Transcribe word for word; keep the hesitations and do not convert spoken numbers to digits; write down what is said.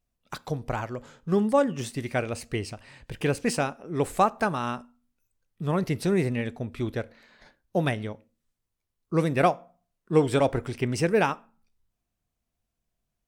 a comprarlo. Non voglio giustificare la spesa, perché la spesa l'ho fatta, ma non ho intenzione di tenere il computer. O meglio, lo venderò, lo userò per quel che mi servirà,